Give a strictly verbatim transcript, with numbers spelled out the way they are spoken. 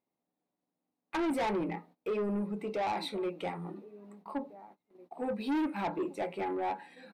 আমি জানি না এই অনুভূতিটা আসলে কেমন, খুব গভীর ভাবে যাকে আমরা